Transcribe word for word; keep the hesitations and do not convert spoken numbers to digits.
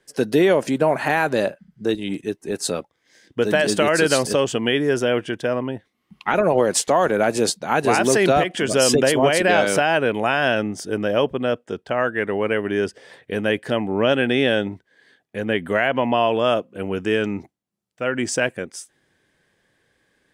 It's the deal. If you don't have it, then you it, it's a. But that started a, on it, social media. Is that what you're telling me? I don't know where it started. I just I just well, I've looked seen up pictures of them. They wait ago. outside in lines and they open up the Target or whatever it is, and they come running in, and they grab them all up, and within thirty seconds,